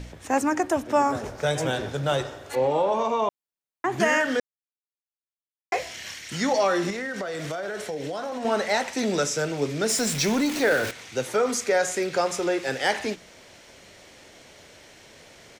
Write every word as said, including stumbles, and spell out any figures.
אז מה כתוב פה? Thanks, man. Good night. Oh, dear You are here by invited for one-on-one acting lesson with Missus Judy Kerr, the film's casting consulate and acting